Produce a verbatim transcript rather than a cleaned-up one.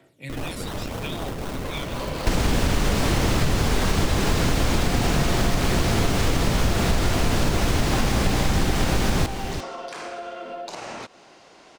And in essence, you know,